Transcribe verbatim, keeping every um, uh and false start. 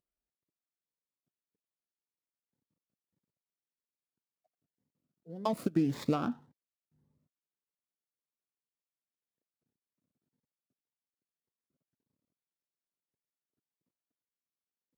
O nasıl bir işlem?